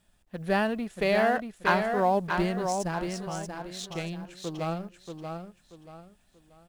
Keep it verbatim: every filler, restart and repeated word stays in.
Had Vanity Fair, Vanity Fair after all, been a satisfying exchange for love? For love? For love?